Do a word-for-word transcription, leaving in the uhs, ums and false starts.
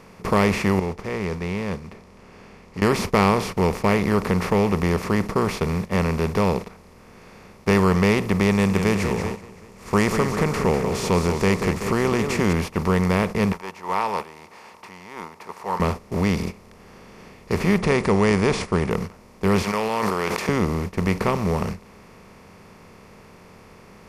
price you will pay in the end. Your spouse will fight your control to be a free person and an adult. They were made to be an individual, free from control, so that they could freely choose to bring that individuality to you to form a we. If you take away this freedom, there is no longer a two to become one.